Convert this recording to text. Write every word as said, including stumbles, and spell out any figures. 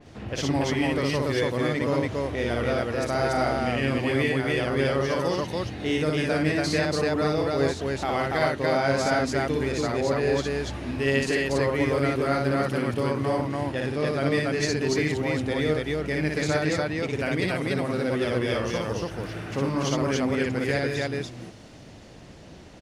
Es un movimiento socioeconómico que la verdad, la verdad está, está veniendo muy bien, muy bien, abrir los ojos, y donde también se ha procurado pues, pues, abarcar toda esa amplitud de sabores, de ese colorido natural de nuestro entorno, y de todo también de ese turismo interior que es necesario y que también no podemos abrir los ojos. Son unos sabores muy especiales.